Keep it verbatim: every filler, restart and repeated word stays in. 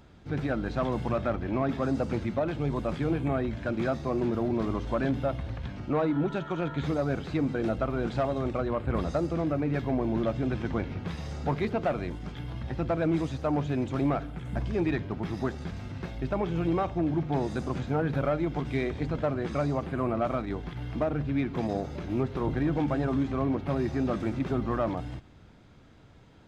Especial de sábado por la tarde. No hay cuarenta principales, no hay votaciones, no hay candidato al número uno de los cuarenta. No hay muchas cosas que suele haber siempre en la tarde del sábado en Radio Barcelona, tanto en onda media como en modulación de frecuencia. Porque esta tarde, esta tarde amigos, estamos en Sonimag, aquí en directo, por supuesto. Estamos en Sonimag, un grupo de profesionales de radio, porque esta tarde Radio Barcelona, la radio, va a recibir, como nuestro querido compañero Luis del Olmo estaba diciendo al principio del programa,